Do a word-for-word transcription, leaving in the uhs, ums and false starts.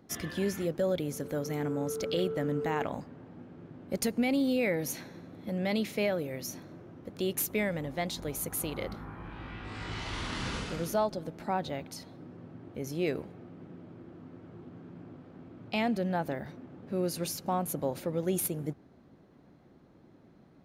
could use the abilities of those animals to aid them in battle. It took many years and many failures, but the experiment eventually succeeded. The result of the project is you. And another who was responsible for releasing the